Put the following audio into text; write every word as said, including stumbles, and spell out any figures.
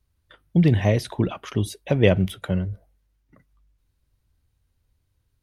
Um den High-School-Abschluss erwerben zu können.